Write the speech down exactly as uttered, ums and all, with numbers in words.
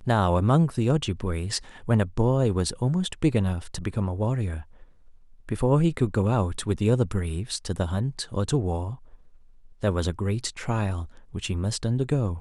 Now, among the Ojibways, when a boy was almost big enough to become a warrior, before he could go out with the other braves to the hunt or to war, there was a great trial which he must undergo.